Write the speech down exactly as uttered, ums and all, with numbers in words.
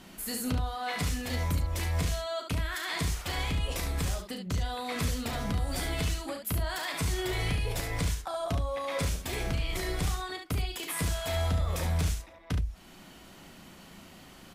This is more than the typical kind of thing. Felt the Jones in my bones when you were touching me. Oh, didn't wanna take it slow.